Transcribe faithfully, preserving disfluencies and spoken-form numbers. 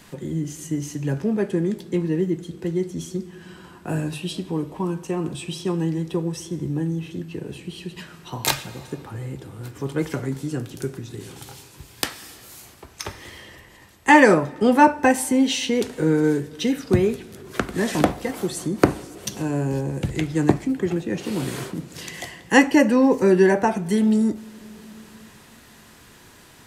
C'est de la bombe atomique et vous avez des petites paillettes ici. Euh, celui-ci pour le coin interne, celui-ci en highlighter aussi, il est magnifique. Celui-ci aussi. Oh, j'adore cette palette. Il faudrait que je la réutilise un petit peu plus d'ailleurs. Alors, on va passer chez euh, Jeffway. Là, j'en ai quatre aussi. Euh, et il n'y en a qu'une que je me suis achetée moi-même. Un cadeau euh, de la part d'Amy.